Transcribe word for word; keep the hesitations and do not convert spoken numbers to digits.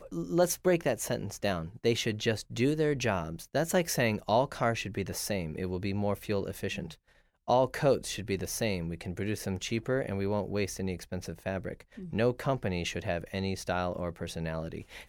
let's break that sentence down. They should just do their jobs. That's like saying all cars should be the same. It will be more fuel efficient. All coats should be the same. We can produce them cheaper and we won't waste any expensive fabric. Mm-hmm. No company should have any style or personality.